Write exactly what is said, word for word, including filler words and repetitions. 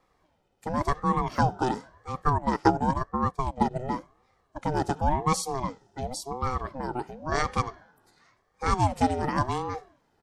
ثم تقول الحوقلة ذكرنا حولنا ويتعلم الله وكما تقول بسم الله بسم الله الرحمن الرحيم وهكذا. هذه الكلمة العظيمة